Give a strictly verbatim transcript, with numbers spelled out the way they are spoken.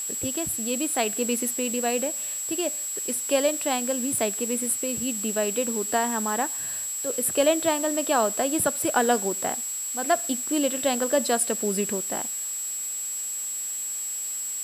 ठीक है, ये भी साइड के बेसिस पे ही डिवाइड है। ठीक है, तो स्केलेन ट्रायंगल भी साइड के बेसिस पे ही डिवाइडेड होता है हमारा। तो स्केलेन ट्रायंगल में क्या होता है, ये सबसे अलग होता है, मतलब इक्विलैटरल ट्रायंगल का जस्ट अपोजिट होता है।